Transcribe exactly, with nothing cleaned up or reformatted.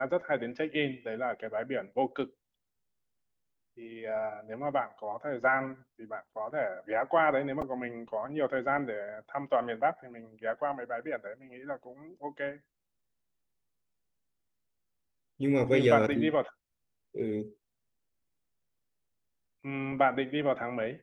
ta rất hay đến check in, đấy là cái bãi biển Vô Cực. Thì uh, nếu mà bạn có thời gian thì bạn có thể ghé qua đấy. Nếu mà có mình có nhiều thời gian để thăm toàn miền Bắc thì mình ghé qua mấy bãi biển đấy, mình nghĩ là cũng ok. Nhưng mà bây giờ bạn định đi vào ừ. um, bạn định đi vào tháng mấy?